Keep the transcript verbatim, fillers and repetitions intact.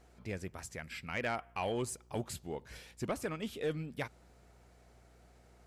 der Sebastian Schneider aus Augsburg. Sebastian und ich, ähm, ja,